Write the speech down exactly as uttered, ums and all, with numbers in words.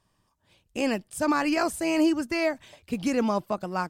in a, somebody else saying he was there could get a motherfucker locked